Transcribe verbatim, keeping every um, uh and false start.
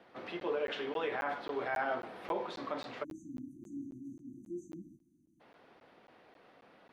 people that actually really have to have focus and concentration.